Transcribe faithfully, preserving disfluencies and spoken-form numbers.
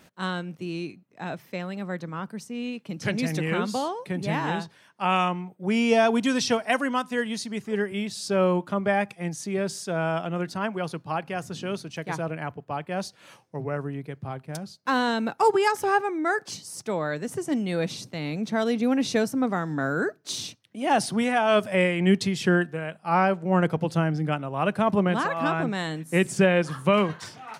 Um, the uh, failing of our democracy continues, continues to crumble. Continues. Yeah. Um, we uh, we do the show every month here at U C B Theater East, so come back and see us uh, another time. We also podcast the show, so check yeah. us out on Apple Podcasts or wherever you get podcasts. Um, oh, we also have a merch store. This is a newish thing. Charlie, do you want to show some of our merch? Yes, we have a new T-shirt that I've worn a couple times and gotten a lot of compliments on. A lot of compliments. On. It says, vote.